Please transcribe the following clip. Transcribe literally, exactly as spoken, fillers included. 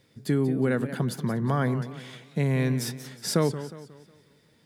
do whatever comes to my mind. And so